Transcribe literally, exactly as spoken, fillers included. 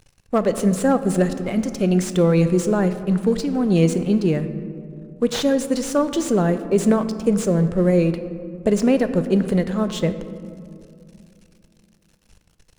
Roberts himself has left an entertaining story of his life in forty-one years in India, which shows that a soldier's life is not tinsel and parade, but is made up of infinite hardship.